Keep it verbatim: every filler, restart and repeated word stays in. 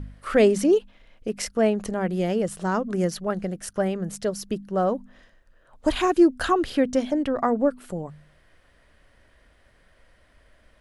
"Crazy?" exclaimed Thénardier as loudly as one can exclaim and still speak low. "What have you come here to hinder our work for?"